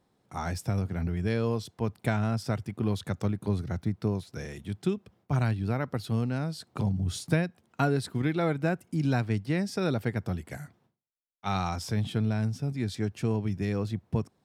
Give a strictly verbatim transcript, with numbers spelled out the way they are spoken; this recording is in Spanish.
Ha estado creando videos, podcasts, artículos católicos gratuitos de YouTube para ayudar a personas como usted a descubrir la verdad y la belleza de la fe católica. Ascension lanza dieciocho videos y podcasts